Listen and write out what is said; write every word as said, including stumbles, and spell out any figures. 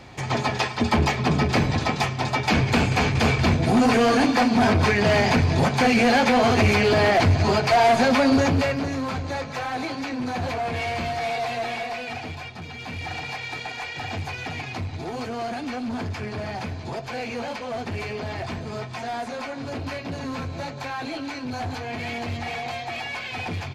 ஊரோரங்கம்மாக்குள்ள ஒத்தையில போகையில ஒத்தாக வந்து நின்று ஒத்த காலில் நின்றவளே ஊரோரங்கம்மாக்குள்ள ஒத்தையில போகையில ஒத்தாக வந்து நின்று ஒத்த காலில் நின்றவளே